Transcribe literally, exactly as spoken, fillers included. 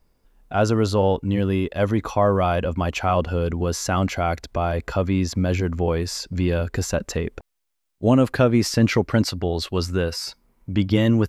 As a result, nearly every car ride of my childhood was soundtracked by Covey's measured voice via cassette tape. One of Covey's central principles was this: begin with